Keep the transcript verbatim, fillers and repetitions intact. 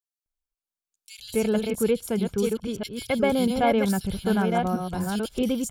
Per la sicurezza di tutti è bene entrare una persona alla volta ed evitare